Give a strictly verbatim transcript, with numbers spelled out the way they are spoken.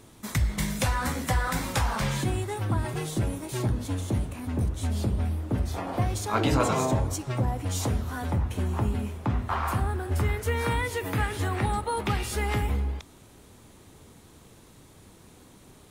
아기 사자.